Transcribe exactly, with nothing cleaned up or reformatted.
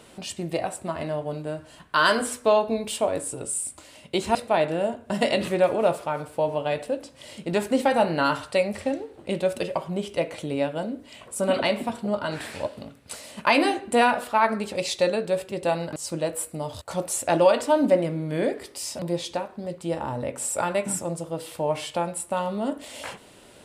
Dann spielen wir erstmal eine Runde Unspoken Choices. Ich habe beide Entweder-oder-Fragen vorbereitet. Ihr dürft nicht weiter nachdenken, ihr dürft euch auch nicht erklären, sondern einfach nur antworten. Eine der Fragen, die ich euch stelle, dürft ihr dann zuletzt noch kurz erläutern, wenn ihr mögt. Wir starten mit dir, Alex. Alex, unsere Vorstandsdame.